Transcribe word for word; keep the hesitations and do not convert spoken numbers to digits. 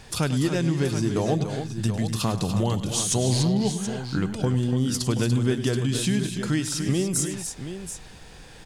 L'Australie et la Nouvelle-Zélande débutera dans moins de cent jours. Le Premier ministre de la Nouvelle-Galles du Sud, Chris Minns,